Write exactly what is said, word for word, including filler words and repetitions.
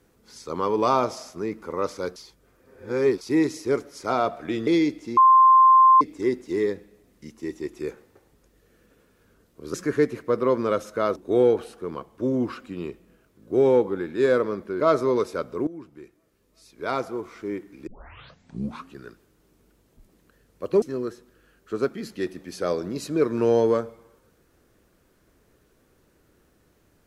самовластной красоте. Эти сердца плените, те-те и те-те-те. В сказках этих подробно рассказывалось о Ковском, о Пушкине, Гоголе, Лермонтове. Рассказывалось о дружбе, связывавшей Пушкиным. Потом выяснилось, что записки эти писала не Смирнова,